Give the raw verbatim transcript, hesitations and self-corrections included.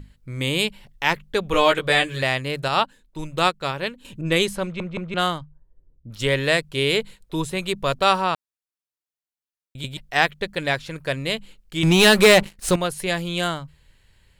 में act broadband लैने दा तुं'दा कारण नेईं समझनां जेल्लै के तुसें गी पता हा जे ऐक्ट कनैक्शन कन्नै किन्नियां गै समस्यां हियां।